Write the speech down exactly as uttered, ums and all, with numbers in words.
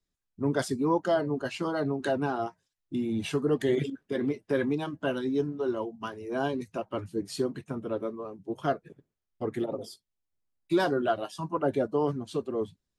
Nunca se equivoca, nunca llora, nunca nada. Y yo creo que termi terminan perdiendo la humanidad en esta perfección que están tratando de empujar. Porque la razón, claro, la razón por la que a todos nosotros